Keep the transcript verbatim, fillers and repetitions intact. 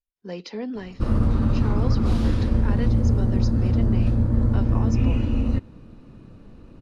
Later in life, Charles Robert added his mother's maiden name of Osborne.